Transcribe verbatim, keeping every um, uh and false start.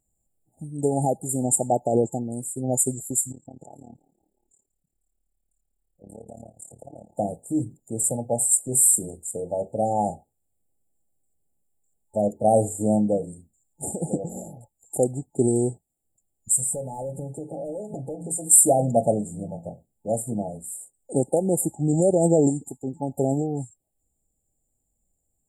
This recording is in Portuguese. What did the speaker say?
Deu um hypezinho nessa batalha também, se não vai ser difícil de encontrar, não. Eu vou dar uma tá aqui, porque você não posso esquecer. Você vai pra. Vai pra agenda aí. Pode crer. Esse cenário tem que. Eu não tenho que ser viciado em batalha de rima, cara. Gosto demais. Eu também fico minerando ali, que eu tô encontrando.